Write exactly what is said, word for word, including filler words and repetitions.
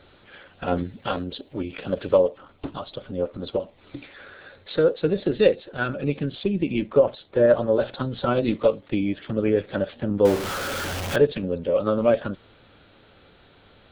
um, and we kind of develop our stuff in the open as well. So, so this is it, um, and you can see that you've got there on the left-hand side, you've got the familiar kind of thimble editing window, and on the right-hand